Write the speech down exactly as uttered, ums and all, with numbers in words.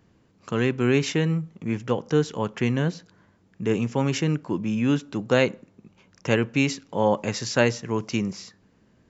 collaboration with doctors or trainers the information could be used to guide therapies or exercise routines